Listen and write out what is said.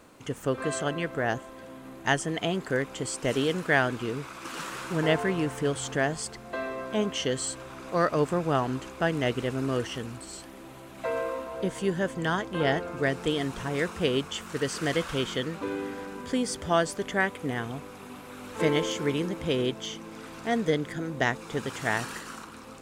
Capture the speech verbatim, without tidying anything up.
to focus on your breath as an anchor to steady and ground you whenever you feel stressed, anxious, or overwhelmed by negative emotions. If you have not yet read the entire page for this meditation, please pause the track now, finish reading the page, and then come back to the track.